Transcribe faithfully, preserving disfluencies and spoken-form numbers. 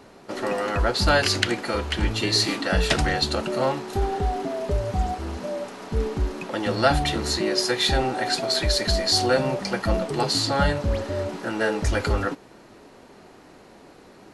From our website, simply go to j c dash r b s dot com. On your left you'll see a section Xbox three sixty Slim. Click on the plus sign and then click on